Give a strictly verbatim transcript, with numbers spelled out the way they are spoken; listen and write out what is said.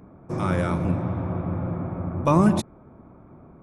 आया हूं। पांच